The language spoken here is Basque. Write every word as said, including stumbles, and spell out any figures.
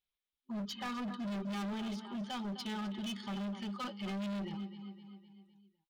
Gutxiagoturik dagoen hizkuntza gutxiagoturik jarraitzeko erabili da.